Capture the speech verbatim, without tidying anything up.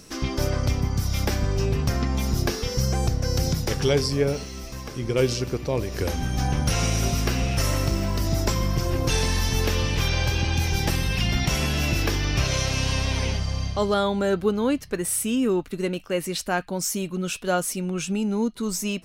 Eclésia, Igreja Católica. Olá, uma boa noite para si. O programa Eclésia está consigo nos próximos minutos e